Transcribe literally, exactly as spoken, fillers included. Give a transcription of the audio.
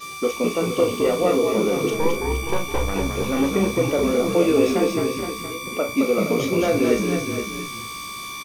Los contactos de Aguado con el permanentes. La moción cuenta con el apoyo de Sánchez y la consigna de